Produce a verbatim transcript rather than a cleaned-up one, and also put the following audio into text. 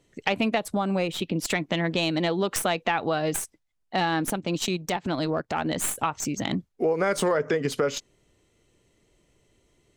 I think that's one way she can strengthen her game. And it looks like that was um, something she definitely worked on this offseason. Well, and that's where I think especially